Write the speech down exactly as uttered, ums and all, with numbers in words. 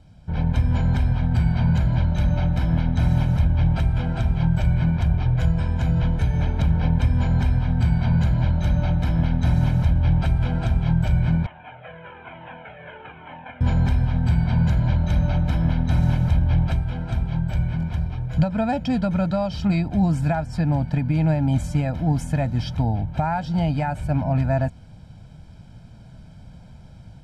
Dobroveče i dobrodošli u zdravstvenu tribinu emisije U središtu pažnje. Ja sam Olivera